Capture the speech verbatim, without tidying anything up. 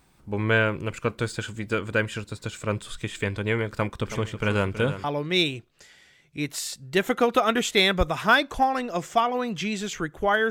Bo my, na przykład to jest też, wydaje mi się, że to jest też francuskie święto, nie wiem jak tam kto przynosi prezenty. Follow me. It's difficult to understand, but the high calling of following Jesus requires